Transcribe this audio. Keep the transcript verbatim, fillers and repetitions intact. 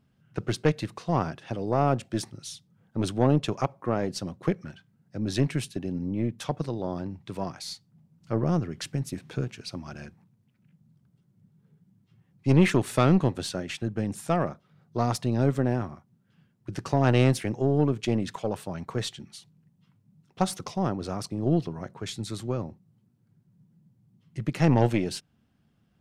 The prospective client had a large business and was wanting to upgrade some equipment and was interested in a new top-of-the-line device, a rather expensive purchase, I might add. The initial phone conversation had been thorough, lasting over an hour, with the client answering all of Jenny's qualifying questions. Plus the client was asking all the right questions as well. It became obvious